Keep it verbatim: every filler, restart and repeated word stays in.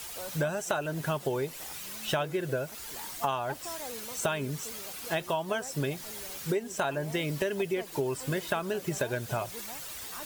ॾह सालनि खां पोइ शागिर्द आर्ट्स, साइंस ऐं कॉमर्स में ॿिनि सालनि जे इंटरमीडिएट कोर्स में शामिल थी सघनि था।